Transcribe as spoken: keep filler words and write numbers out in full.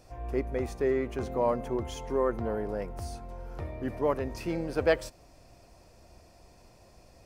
Cape May Stage has gone to extraordinary lengths. We brought in teams of experts